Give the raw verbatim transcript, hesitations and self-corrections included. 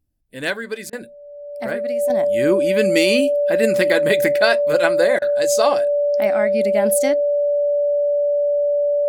And everybody's in it. Right? Everybody's in it. You, even me? I didn't think I'd make the cut, but I'm there. I saw it. I argued against it.